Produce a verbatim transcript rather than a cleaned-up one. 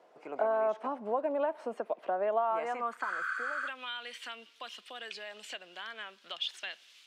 kilograma viška? Pa, boga mi, lepo sam se popravila. Jedno osamnaest kilograma, ali sam posle poređaja jedno sedam dana došla sve